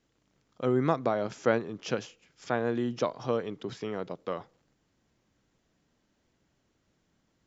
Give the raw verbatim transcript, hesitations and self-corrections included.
a remark by a friend in church finally jolted her into seeing a doctor